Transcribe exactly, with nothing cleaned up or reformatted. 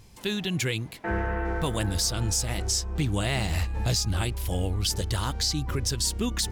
food and drink. But when the sun sets, beware. As night falls, the dark secrets of Spook's